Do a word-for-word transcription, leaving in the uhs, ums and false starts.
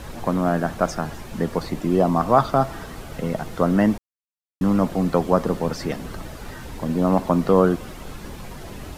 con una de las tasas de positividad más bajas, eh, actualmente en uno punto cuatro por ciento. Continuamos con todo el